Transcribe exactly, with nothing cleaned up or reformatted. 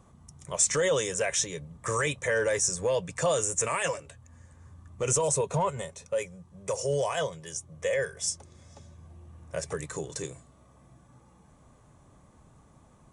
Australia is actually a great paradise as well because it's an island, but it's also a continent. Like, the whole island is theirs. That's pretty cool too.